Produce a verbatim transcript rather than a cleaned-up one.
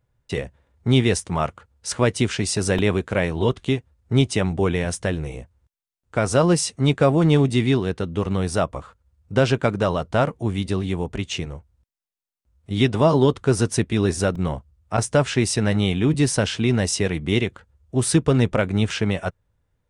Невест Марк, схватившийся за левый край лодки, ни тем более остальные. Казалось, никого не удивил этот дурной запах, даже когда Лотар увидел его причину. Едва лодка зацепилась за дно, оставшиеся на ней люди сошли на серый берег, усыпанный прогнившими от